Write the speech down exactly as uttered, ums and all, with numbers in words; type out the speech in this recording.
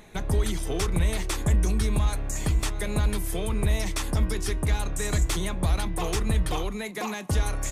ना कोई होर ने ढूंगी मार कन्ना नू फोन ने बिच कार दे रखियां बारह बोर ने बोर ने गन्ना चार